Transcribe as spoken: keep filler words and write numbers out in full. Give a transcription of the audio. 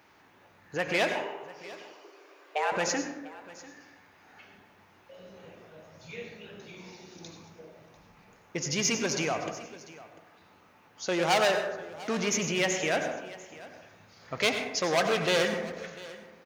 Is that clear? Any question? It's G C plus D opt. So you have a two G C G S here. Okay. So what we did,